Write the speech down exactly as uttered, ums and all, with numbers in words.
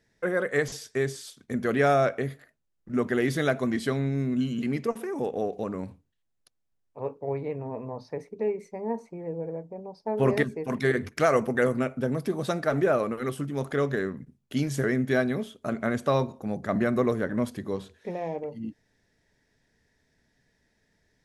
Asperger es, es, en teoría, es lo que le dicen la condición limítrofe o, o- o no. O- oye, no, no sé si le dicen así, de verdad que no sabría Porque, decirte. porque, claro, porque los na- diagnósticos han cambiado, ¿no? En los últimos, creo que quince veinte años han, han estado como cambiando los diagnósticos. Claro. Y